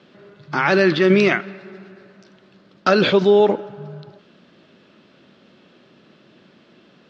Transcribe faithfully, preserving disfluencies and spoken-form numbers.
على الجميع الحضور